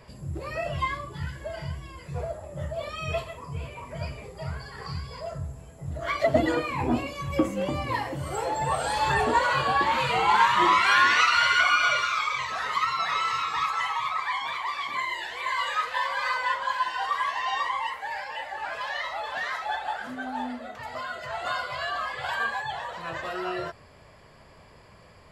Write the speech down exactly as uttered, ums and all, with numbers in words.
Napalay.